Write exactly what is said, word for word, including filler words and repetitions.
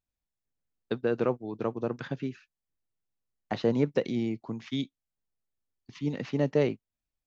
ابدأ اضربه واضربه ضرب خفيف عشان يبدأ يكون في في في نتائج.